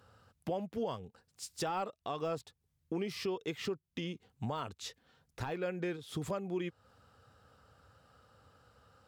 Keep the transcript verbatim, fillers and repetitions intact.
পম্পুয়াং চার আগস্ট উনিশশো একষট্টি মার্চ থাইল্যান্ডের সুফানবুরি